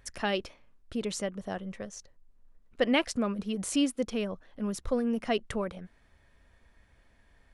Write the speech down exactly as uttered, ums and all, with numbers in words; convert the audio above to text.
"It's kite," Peter said without interest. But next moment he had seized the tail and was pulling the kite toward him.